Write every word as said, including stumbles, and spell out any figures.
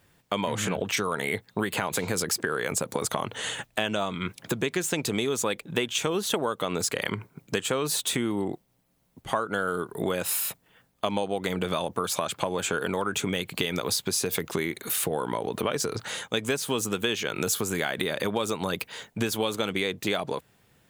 emotional mm-hmm. journey recounting his experience at BlizzCon. And um, the biggest thing to me was, like, they chose to work on this game. They chose to partner with a mobile game developer slash publisher in order to make a game that was specifically for mobile devices. Like, this was the vision. This was the idea. It wasn't like this was going to be a Diablo.